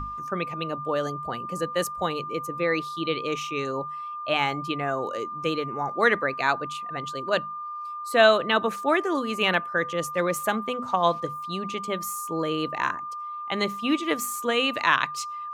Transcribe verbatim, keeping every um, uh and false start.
from becoming a boiling point, because at this point it's a very heated issue, and you know they didn't want war to break out, which eventually would. So now, before the Louisiana Purchase, there was something called the Fugitive Slave Act, and the Fugitive Slave Act